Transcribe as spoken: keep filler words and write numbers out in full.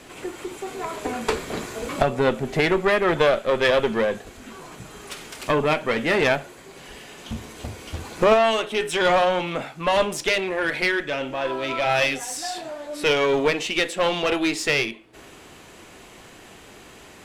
Of the potato bread or the or the other bread? Oh, that bread. Yeah, yeah. Well, the kids are home. Mom's getting her hair done, by the way, guys. So when she gets home, what do we say?